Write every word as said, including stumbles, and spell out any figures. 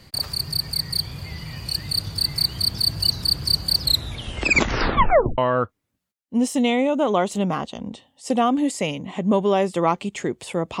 In the scenario that Larson imagined, Saddam Hussein had mobilized Iraqi troops for a